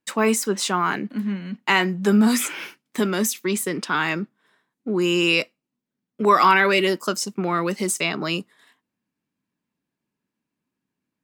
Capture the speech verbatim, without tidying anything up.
twice with Sean. Mm-hmm. And the most the most recent time, we were on our way to the Cliffs of Moher with his family.